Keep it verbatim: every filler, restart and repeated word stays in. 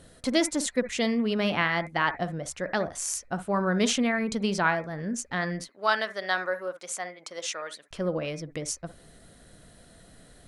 To this description, we may add that of Mister Ellis, a former missionary to these islands, and one of the number who have descended to the shores of Kilauea's abyss of